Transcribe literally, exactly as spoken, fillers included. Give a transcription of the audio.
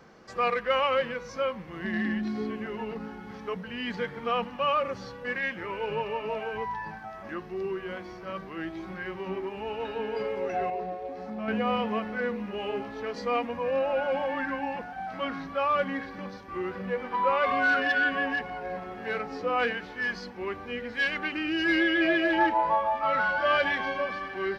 Сторгается мыслью, что близок нам Марс перелет, любуясь обычной луною, стояла ты молча со мною. Мы ждали, что вспыхнет вдали мерцающий спутник Земли. Мы ждали, что вспыхнет